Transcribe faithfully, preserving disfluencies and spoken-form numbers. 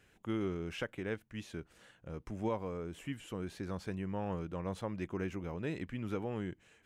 que chaque élève puisse euh, pouvoir euh, suivre son, ses enseignements euh, dans l'ensemble des collèges haut-garonnais. Et puis nous avons eu